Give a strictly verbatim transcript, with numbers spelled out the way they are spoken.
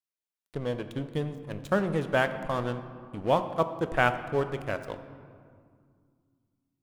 commanded Toucan, and turning his back upon them, he walked up the path toward the castle.